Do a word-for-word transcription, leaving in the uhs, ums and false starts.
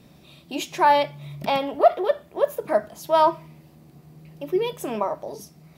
You should try it. And what what what's the purpose? Well, if we make some marbles,